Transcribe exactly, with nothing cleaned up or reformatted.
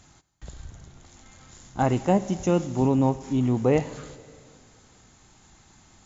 А река течет Бурунов и Любэ.